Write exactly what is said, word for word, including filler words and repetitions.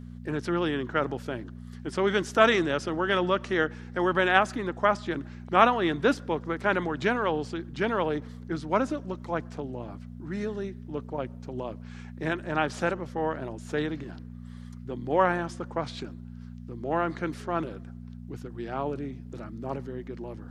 And it's really an incredible thing. And so we've been studying this, and we're going to look here, and we've been asking the question, not only in this book, but kind of more general, generally, is what does it look like to love? Really look like to love? And, and I've said it before, and I'll say it again. The more I ask the question, the more I'm confronted with the reality that I'm not a very good lover.